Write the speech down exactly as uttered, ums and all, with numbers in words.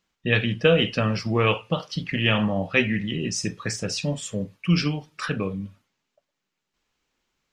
Herita est un joueur particulièrement régulier et ses prestations sont toujours très bonnes.